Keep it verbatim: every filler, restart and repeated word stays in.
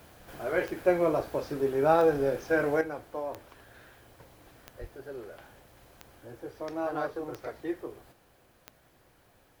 A ver si tengo las posibilidades de ser buen actor. Este es el... Estos son nada más unos cachitos.